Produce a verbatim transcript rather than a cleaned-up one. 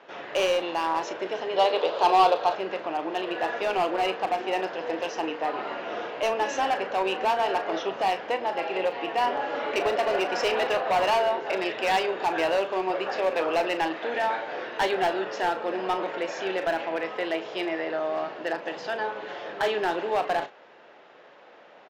en la asistencia sanitaria que prestamos a los pacientes con alguna limitación o alguna discapacidad en nuestros centros sanitarios. Es una sala que está ubicada en las consultas externas de aquí del hospital, que cuenta con dieciséis metros cuadrados, en el que hay un cambiador, como hemos dicho, regulable en altura, hay una ducha con un mango flexible para favorecer la higiene de, los, de las personas, hay una grúa para